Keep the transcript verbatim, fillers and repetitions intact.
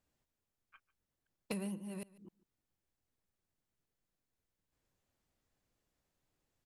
Evet, evet.